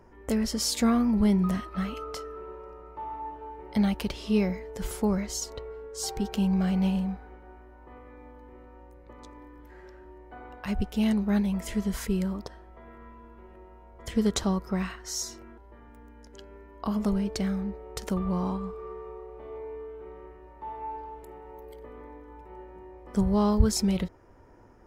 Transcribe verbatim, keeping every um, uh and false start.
There was a strong wind that night, and I could hear the forest speaking my name. I began running through the field, through the tall grass, all the way down to the wall. The wall was made of